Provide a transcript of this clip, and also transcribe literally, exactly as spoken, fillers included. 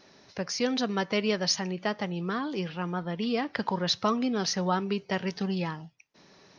Inspeccions en matèria de sanitat animal i ramaderia que corresponguin al seu àmbit territorial.